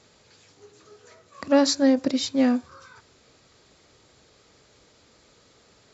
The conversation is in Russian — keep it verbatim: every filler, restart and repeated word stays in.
красная пресня